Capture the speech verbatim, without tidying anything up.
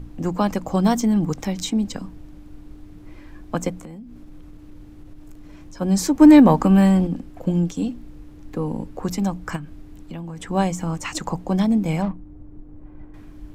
누구한테 권하지는 못할 취미죠. 어쨌든 저는 수분을 머금은 공기, 또 고즈넉함 이런 걸 좋아해서 자주 걷곤 하는데요.